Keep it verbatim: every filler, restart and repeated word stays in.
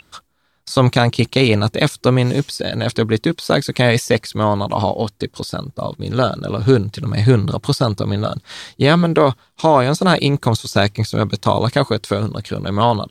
som kan kicka in att efter min uppsägning, efter jag blivit uppsagd så kan jag i sex månader ha åttio procent av min lön eller hund, till och med hundra procent av min lön. Ja, men då har jag en sån här inkomstförsäkring som jag betalar kanske tvåhundra kronor i månaden.